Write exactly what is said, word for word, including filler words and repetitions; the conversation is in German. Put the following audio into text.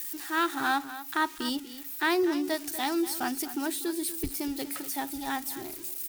Haha, Abi, hundertdreiundzwanzig, möchtest du dich bitte im Sekretariat melden?